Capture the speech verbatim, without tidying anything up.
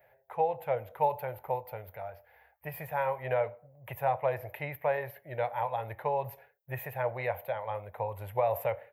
chord tones, chord tones, chord tones, guys. This is how, you know, guitar players and keys players, you know, outline the chords. This is how we have to outline the chords as well. So